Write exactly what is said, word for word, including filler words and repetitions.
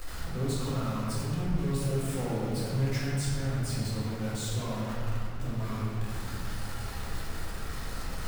Those clouds, sometimes those their folds and their transparencies over that star, the moon.